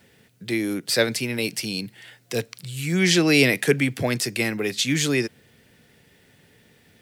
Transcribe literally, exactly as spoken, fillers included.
do seventeen and eighteen. The usually, and it could be points again, but it's usually